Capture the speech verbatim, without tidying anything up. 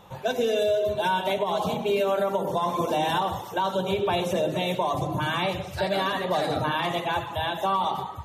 ก็คือในบ่อที่มีระบบกรองอยู่แล้วเราตัวนี้ไปเสริมในบ่อสุดท้ายใช่ไหมฮะในบ่อสุดท้ายนะครับแล้วก็